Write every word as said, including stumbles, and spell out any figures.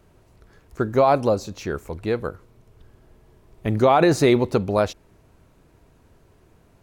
For God loves a cheerful giver. And God is able to bless